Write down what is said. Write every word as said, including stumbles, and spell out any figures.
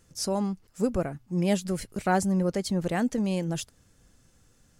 лицом выбора между разными вот этими вариантами, на что